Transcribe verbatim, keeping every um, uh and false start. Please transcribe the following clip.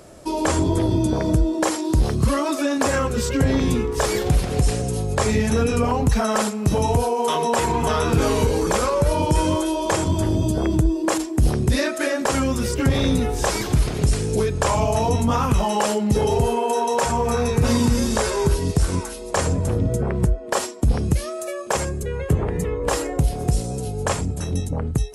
Cruising down the street in a long convoy. I'm in my low, low, dipping through the streets with all my homeboys.